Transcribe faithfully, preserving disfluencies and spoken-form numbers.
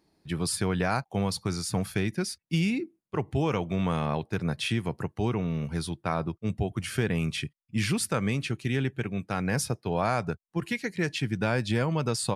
de você olhar como as coisas são feitas e propor alguma alternativa, propor um resultado um pouco diferente. E justamente eu queria lhe perguntar nessa toada, por que que a criatividade é uma das soft